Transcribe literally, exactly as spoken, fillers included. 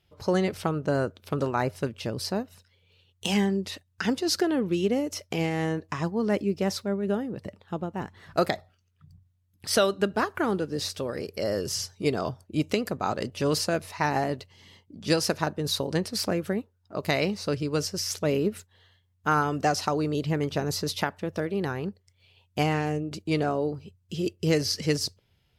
pulling it from the from the life of Joseph. And I'm just going to read it, and I will let you guess where we're going with it. How about that? Okay. So the background of this story is, you know, you think about it. Joseph had Joseph had been sold into slavery. Okay, so he was a slave. Um, that's how we meet him in Genesis chapter thirty-nine. And, you know, he, his his